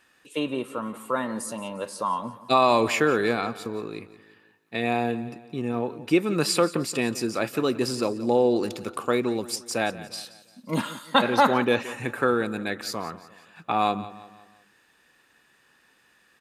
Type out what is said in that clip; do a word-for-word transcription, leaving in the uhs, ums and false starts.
Phoebe from Friends singing this song. Oh, sure, yeah, absolutely. And, you know, given the circumstances, I feel like this is a lull into the cradle of sadness that is going to occur in the next song. Um,